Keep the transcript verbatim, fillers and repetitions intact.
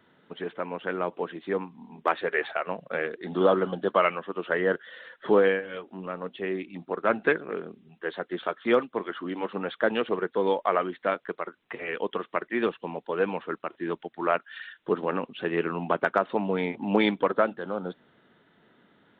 pues si estamos en la oposición va a ser esa, ¿no? Eh, indudablemente para nosotros ayer fue una noche importante, eh, de satisfacción, porque subimos un escaño, sobre todo a la vista que, que otros partidos como Podemos o el Partido Popular, pues bueno, se dieron un batacazo muy muy importante, ¿no? En este